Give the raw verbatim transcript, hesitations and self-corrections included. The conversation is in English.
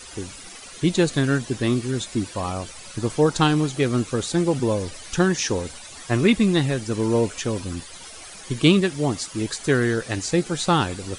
He just entered the dangerous defile, and before time was given for a single blow, turned short, and leaping the heads of a row of children, he gained at once the exterior and safer side of the